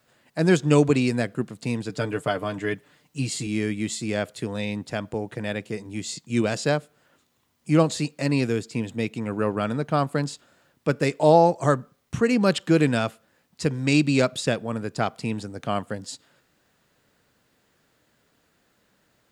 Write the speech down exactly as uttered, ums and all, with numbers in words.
And there's nobody in that group of teams that's under five hundred. E C U, U C F, Tulane, Temple, Connecticut, and U S F. You don't see any of those teams making a real run in the conference, but they all are pretty much good enough to maybe upset one of the top teams in the conference.